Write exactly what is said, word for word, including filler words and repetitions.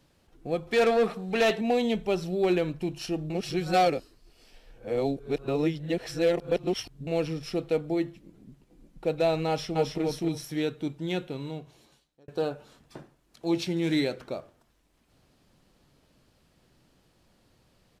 Во-первых, блядь, мы не позволим тут, чтобы мужик зараз у лыжнях сэр, потому что может что-то быть, когда нашего присутствия тут нету, ну, это очень редко.